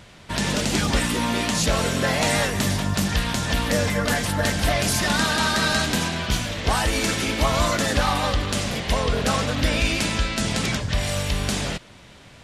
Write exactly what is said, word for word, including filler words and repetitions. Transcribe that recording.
You can meet your demand, fill your expectation. Why do you keep holding on, keep holding on to me?